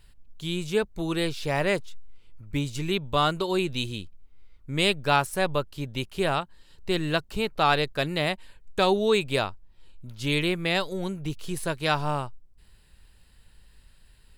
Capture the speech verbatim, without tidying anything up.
की जे पूरे शैह्‌रै च बिजली बंद होई दी ही, में गासै बक्खी दिक्खेआ ते लक्खें तारें कन्नै टऊ होई गेआ जेह्ड़े में हून दिक्खी सकेआ हा।